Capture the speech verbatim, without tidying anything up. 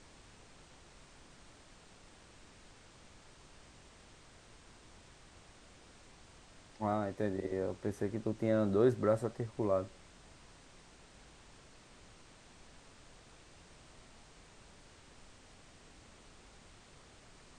Ah, entendi. Eu pensei que tu tinha dois braços articulados.